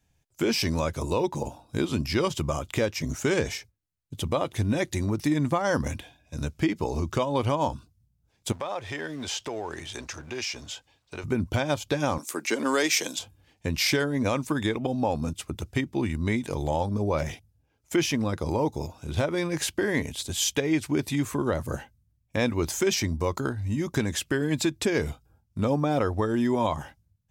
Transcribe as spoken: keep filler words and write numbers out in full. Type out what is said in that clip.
Fishing like a local isn't just about catching fish. It's about connecting with the environment and the people who call it home. It's about hearing the stories and traditions that have been passed down for generations and sharing unforgettable moments with the people you meet along the way. Fishing like a local is having an experience that stays with you forever. And with Fishing Booker, you can experience it too, no matter where you are.